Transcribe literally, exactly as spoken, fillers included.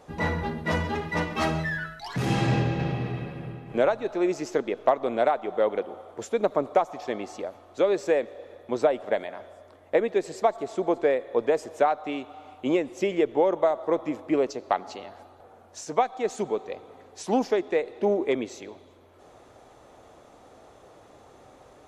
Na radio televiziji Srbije, pardon, na Radio Beogradu, postoji jedna fantastična emisija. Zove se Mozaik vremena. Emituje se svake subote od deset sati i njen cilj je borba protiv pilećeg pamćenja. Svake subote slušajte tu emisiju.